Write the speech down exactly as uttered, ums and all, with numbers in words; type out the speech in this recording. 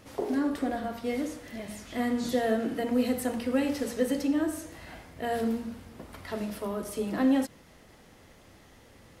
now, two and a half years. Yes. And um, then we had some curators visiting us, um, coming for seeing Anja.